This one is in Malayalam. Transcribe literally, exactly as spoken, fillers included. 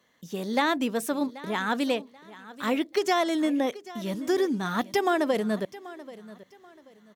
എല്ലാ ദിവസവും രാവിലെ അഴുക്കുചാലിൽ നിന്ന് എന്തൊരു നാറ്റമാണ് വരുന്നത്.